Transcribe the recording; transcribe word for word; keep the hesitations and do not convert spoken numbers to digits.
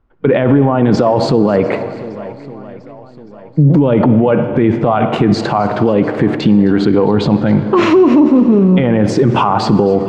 but every line is also like, like what they thought kids talked like fifteen years ago or something. And it's impossible